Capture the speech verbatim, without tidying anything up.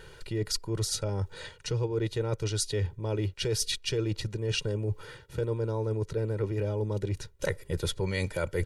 exkurs a čo hovoríte na to, že ste mali česť čeliť dnešnému fenomenálnemu trénerovi Realu Madrid? Tak je to spomienka